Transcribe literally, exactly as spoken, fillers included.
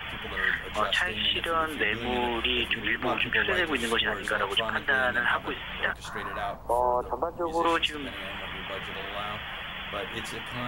어, 사실은 뇌물이 좀 일부 좀 축소되고 있는 것이 아닌가라고 좀 판단을 하고 있습니다. 어, 전반적으로 지금